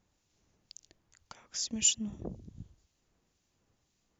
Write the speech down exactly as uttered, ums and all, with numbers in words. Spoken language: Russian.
как смешно